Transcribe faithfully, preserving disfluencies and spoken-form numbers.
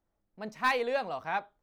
มันใช่เรื่องเหรอครับ